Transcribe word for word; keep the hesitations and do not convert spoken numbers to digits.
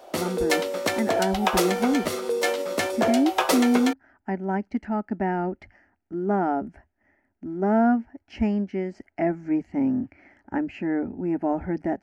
Numbers, and I will be your host. Today's theme, I'd like to talk about love. Love changes everything. I'm sure we have all heard that